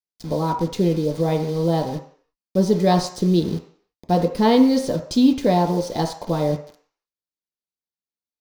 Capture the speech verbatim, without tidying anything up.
opportunity of writing a letter, was addressed to me by the kindness of T. Traddles, Esquire.